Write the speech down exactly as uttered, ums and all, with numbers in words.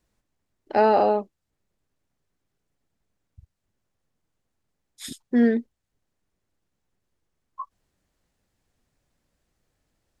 اه اه. امم.